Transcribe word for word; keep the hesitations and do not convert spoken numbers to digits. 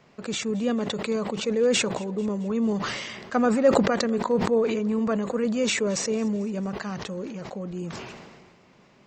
wakishuhudia matokeo ya kucheleweshwa kwa huduma muhimu kama vile kupata mikopo ya nyumba na kurejeshwa sehemu ya makato ya kodi.